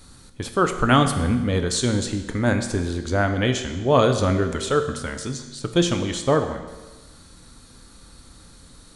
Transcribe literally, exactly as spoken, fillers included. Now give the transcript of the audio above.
His first pronouncement, made as soon as he commenced his examination, was, under the circumstances, sufficiently startling.